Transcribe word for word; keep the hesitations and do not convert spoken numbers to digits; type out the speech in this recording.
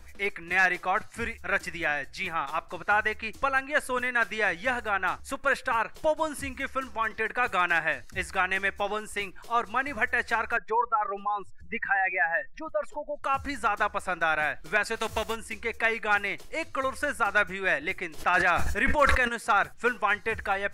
एक नया रिकॉर्ड फिर रच दिया है। जी हाँ, आपको बता दें कि पलंगिया सोने ना दिया यह गाना सुपरस्टार पवन सिंह की फिल्म वांटेड का गाना है। इस गाने में पवन सिंह और मणि भट्टाचार्य का जोरदार रोमांस दिखाया गया है, जो दर्शकों को काफी ज्यादा पसंद आ रहा है। वैसे तो पवन सिंह के कई गाने एक करोड़ से ज्यादा व्यू है, लेकिन ताजा रिपोर्ट के अनुसार फिल्म वांटेड का यह